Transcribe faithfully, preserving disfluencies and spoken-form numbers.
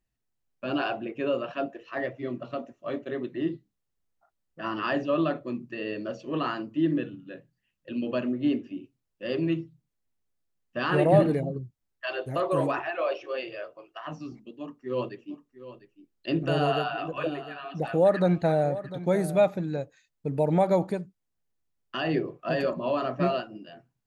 فانا قبل كده دخلت في حاجه فيهم، دخلت في اي تريبل اي. يعني عايز اقول لك كنت مسؤول عن تيم ال- المبرمجين فيه، فاهمني؟ يا فيعني راجل كانت يا عم. كانت ده تجربه ده حلوه شويه، كنت حاسس بدور قيادي فيه. انت ده ده, ده, ده, قول لي كده ده مثلا حوار. ده انت كنت كويس بقى في ال- في البرمجه وكده. ايوه، انت ايوه، ما هو انا فعلا